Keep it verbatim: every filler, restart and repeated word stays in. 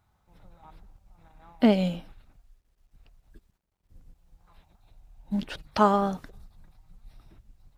저는 안 비싸잖아요. 네. 어, 좋다.